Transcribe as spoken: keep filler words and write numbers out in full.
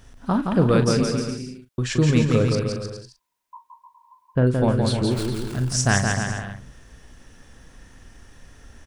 Afterwards, shoemakers fell on his roof and sang.